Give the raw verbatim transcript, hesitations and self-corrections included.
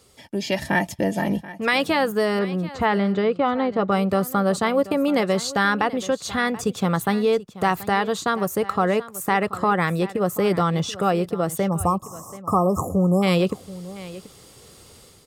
روش خط بزنی. من یکی از چالنجایی که آنایتا با این داستان داشتم این بود که می نوشتم بعد میشد چند تیکه، مثلا یه دفتر داشتم واسه کار سر کارم، یکی واسه دانشگاه، یکی واسه مثلا کار خونه، یکی